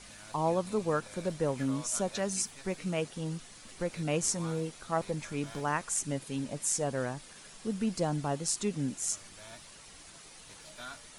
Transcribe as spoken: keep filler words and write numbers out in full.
All of the work for the building, such as brick making, brick masonry, carpentry, blacksmithing, et cetera, would be done by the students.